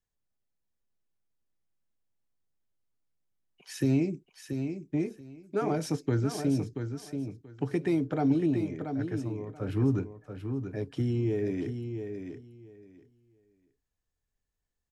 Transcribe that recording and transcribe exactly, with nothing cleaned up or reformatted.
Sim, sim, sim. Não, essas coisas sim, essas coisas sim. Porque tem, para mim, tem, para mim, a questão da autoajuda é que é,